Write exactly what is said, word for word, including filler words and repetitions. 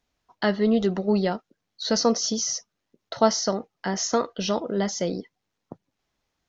Avenue de Brouillat, soixante-six, trois cents à Saint-Jean-Lasseille